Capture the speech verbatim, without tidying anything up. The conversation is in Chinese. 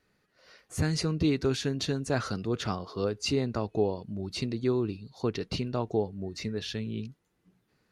三兄弟都声称在很多场合见到过母亲的幽灵或者听到过母亲的声音。